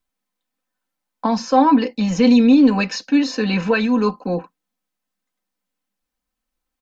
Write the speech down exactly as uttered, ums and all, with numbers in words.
Ensemble, ils éliminent ou expulsent les voyous locaux.